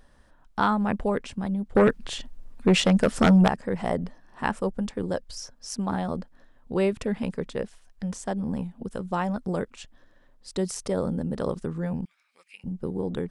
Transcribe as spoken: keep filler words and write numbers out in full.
Ah, my porch, my new porch. Grushenka flung back her head, half opened her lips, smiled, waved her handkerchief, and suddenly, with a violent lurch, stood still in the middle of the room, looking bewildered.